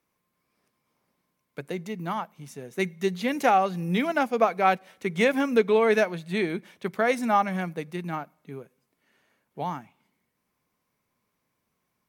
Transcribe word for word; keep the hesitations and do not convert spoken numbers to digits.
But they did not, he says. They, the Gentiles knew enough about God to give him the glory that was due, to praise and honor him. They did not do it. Why?